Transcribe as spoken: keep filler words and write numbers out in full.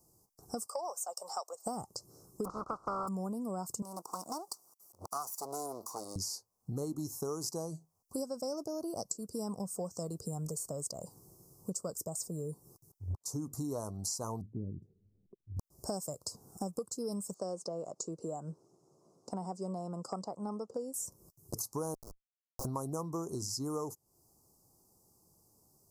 Of course, I can help with that. Would you prefer a morning or afternoon appointment? Afternoon, please. Maybe Thursday? We have availability at two p.m. or four thirty p.m. this Thursday. Which works best for you? two p.m. sounds great. Perfect. I've booked you in for Thursday at two p.m. Can I have your name and contact number, please? It's Brent, and my number is zero...